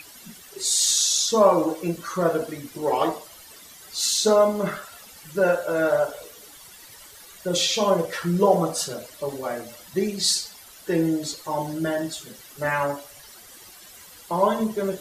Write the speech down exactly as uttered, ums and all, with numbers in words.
It's so incredibly bright. Some that uh, they'll shine a kilometre away. These things are mental. Now, I'm going to